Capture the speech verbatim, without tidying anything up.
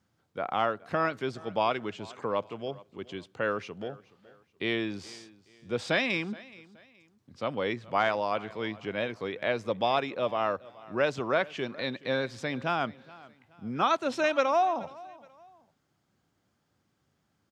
That our current physical body, which is corruptible, which is perishable, is the same, in some ways, biologically, genetically, as the body of our resurrection, and, and at the same time, not the same at all.